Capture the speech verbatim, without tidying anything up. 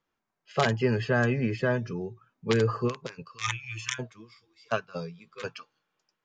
梵净山玉山竹为禾本科玉山竹属下的一个种。